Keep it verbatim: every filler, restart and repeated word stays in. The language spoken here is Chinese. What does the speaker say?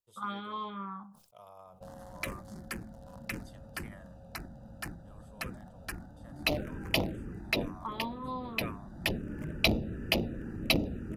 就是那种啊、呃，晴天，比如说那种天气比较好的时候啊。哦。